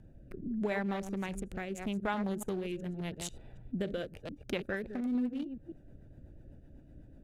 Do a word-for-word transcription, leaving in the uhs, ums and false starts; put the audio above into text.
where most of my surprise came from was the ways in which the book differed from the movie.